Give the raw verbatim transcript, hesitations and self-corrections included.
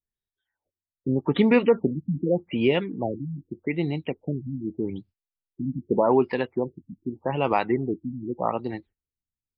النيكوتين بيفضل في الجسم تلات أيام، بعدين بتبتدي إن أنت تكون بيه تاني. ممكن تبقى أول تلات أيام في التمثيل سهلة، بعدين بتيجي عليك أعراض الانسحاب.